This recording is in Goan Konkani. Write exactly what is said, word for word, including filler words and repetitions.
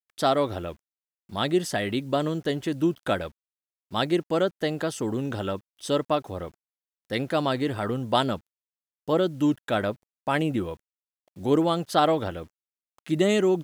चारो घालप, मागीर सायडीक बांदून तेंचें दूद काडप, मागीर परत तेंकां सोडून घालप, चरपाक व्हरप, तेंकां मागीर हाडून बांदप, परत दूद काडप, पाणी दिवप. गोरवांक चारो घालप. कितेंय रोग